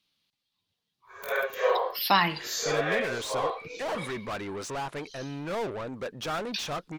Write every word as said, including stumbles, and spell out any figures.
Five. In a minute or so, everybody was laughing, and no one but Johnny Chuck